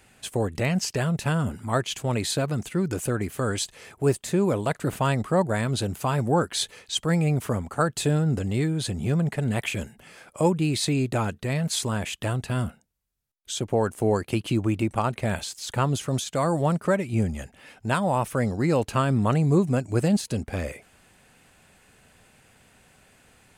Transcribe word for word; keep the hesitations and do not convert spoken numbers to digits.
For Dance Downtown, March twenty-seventh through the thirty-first, with two electrifying programs and five works, springing from cartoon, the news, and human connection. O D C dot dance slash downtown. Support for K Q E D podcasts comes from Star One Credit Union, now offering real-time money movement with Instant Pay.